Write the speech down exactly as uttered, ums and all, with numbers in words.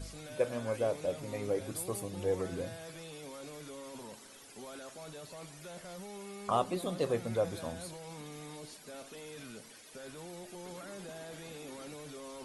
करने में मजा आता है कि नहीं भाई कुछ तो सुन रहे बढ़िया। आप ही सुनते भाई पंजाबी सॉन्ग्स?